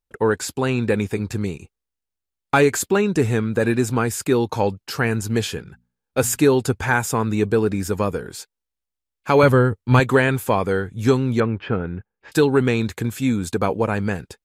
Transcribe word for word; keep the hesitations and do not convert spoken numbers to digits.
or explained anything to me. I explained to him that it is my skill called transmission, a skill to pass on the abilities of others. However, my grandfather, Jung Young Chun, still remained confused about what I meant.